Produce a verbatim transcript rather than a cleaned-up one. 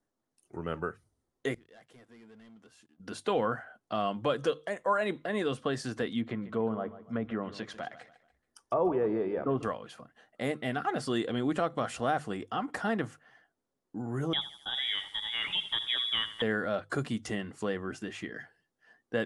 Remember? It, I can't think of the name of the the store, um, but the, or any any of those places that you can go and like make your own six pack. Oh yeah, yeah, yeah. Those are always fun. And and honestly, I mean, we talk about Schlafly. I'm kind of really their uh, cookie tin flavors this year. That